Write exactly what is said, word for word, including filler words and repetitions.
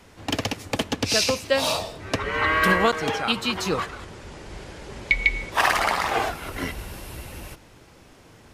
ひゃくてん。いちいちを。